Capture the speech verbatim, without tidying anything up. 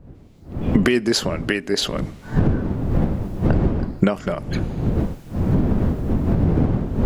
Beat this one, beat this one. Knock knock.